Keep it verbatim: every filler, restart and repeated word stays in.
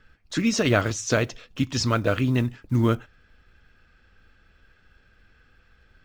Zu dieser Jahreszeit gibt es Mandarinen nur